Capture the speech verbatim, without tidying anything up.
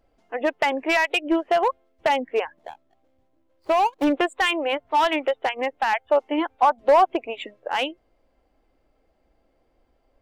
और जो pancreatic juice है वो पैंक्रियास जाता है। सो इंटेस्टाइन में, स्मॉल इंटेस्टाइन में फैट्स होते हैं और दो सिक्रीशंस आई,